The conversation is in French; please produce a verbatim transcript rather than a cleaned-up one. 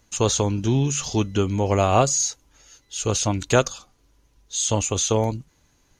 soixante-douze route de Morlaàs, soixante-quatre, cent soixante,